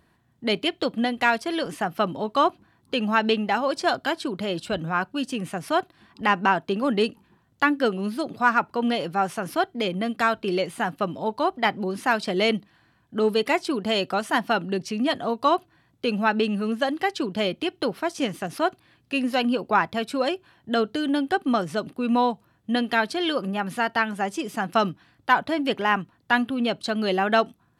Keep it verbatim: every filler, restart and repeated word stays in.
Để tiếp tục nâng cao chất lượng sản phẩm ô cốp, tỉnh Hòa Bình đã hỗ trợ các chủ thể chuẩn hóa quy trình sản xuất, đảm bảo tính ổn định, tăng cường ứng dụng khoa học công nghệ vào sản xuất để nâng cao tỷ lệ sản phẩm ô cốp đạt bốn sao trở lên. Đối với các chủ thể có sản phẩm được chứng nhận ô cốp, tỉnh Hòa Bình hướng dẫn các chủ thể tiếp tục phát triển sản xuất, kinh doanh hiệu quả theo chuỗi, đầu tư nâng cấp mở rộng quy mô, nâng cao chất lượng nhằm gia tăng giá trị sản phẩm, tạo thêm việc làm, tăng thu nhập cho người lao động.